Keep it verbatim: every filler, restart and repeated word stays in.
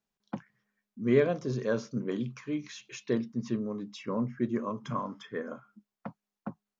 Während des Ersten Weltkriegs stellten sie Munition für die Entente her.